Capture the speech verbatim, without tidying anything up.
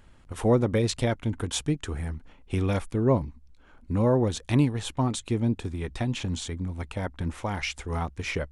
Before the base captain could speak to him, he left the room, nor was any response given to the attention signal the captain flashed throughout the ship.